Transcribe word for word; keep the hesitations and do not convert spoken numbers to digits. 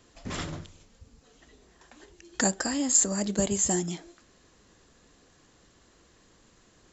какая свадьба рязани